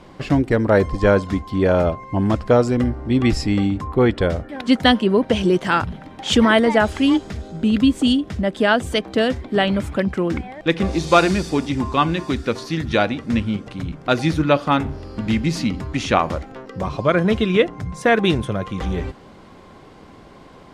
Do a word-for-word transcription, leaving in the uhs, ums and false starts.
Camera एहतजाज भी किया। मोहम्मद काजिम, बीबीसी, कोयटा। जितना कि वो पहले था। Shumaila Jafri, BBC, Nakyal sector, line of control. लेकिन इस बारे में फौजी हुकाम ने कोई तफसील जारी नहीं की। अजीजुल्लाह खान, बीबीसी, पेशावर। बाखबर रहने के लिए सैरबीन सुना कीजिए।